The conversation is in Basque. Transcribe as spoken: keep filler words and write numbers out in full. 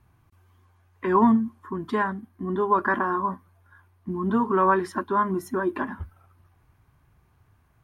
Egun, funtsean, mundu bakarra dago, mundu globalizatuan bizi baikara.